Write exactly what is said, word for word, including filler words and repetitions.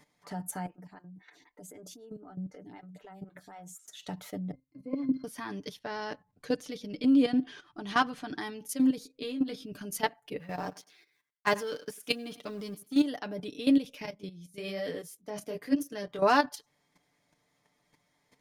zeigen kann, das intim und in einem kleinen Kreis stattfindet. Sehr interessant. Ich war kürzlich in Indien und habe von einem ziemlich ähnlichen Konzept gehört. Also es ging nicht um den Stil, aber die Ähnlichkeit, die ich sehe, ist, dass der Künstler dort